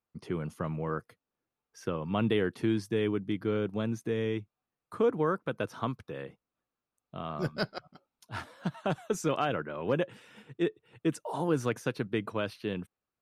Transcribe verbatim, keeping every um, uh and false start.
to and from work. So Monday or Tuesday would be good. Wednesday could work, but that's hump day. Um, so I don't know. When it, it, it's always like such a big question.